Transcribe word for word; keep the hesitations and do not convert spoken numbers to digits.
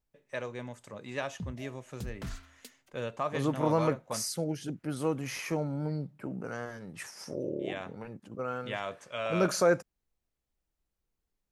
era o Game of Thrones. E acho que um dia vou fazer isso. Uh, talvez Mas o não problema agora, é que quando... são os episódios são muito grandes. Fogo, yeah. muito grandes. Yeah, uh... Quando é que sai?